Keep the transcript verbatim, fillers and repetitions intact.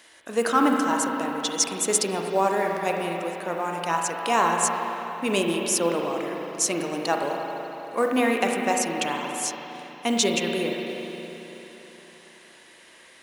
Of the common class of beverages consisting of water impregnated with carbonic acid gas, we may name soda water, single and double, ordinary effervescing draughts, and ginger beer.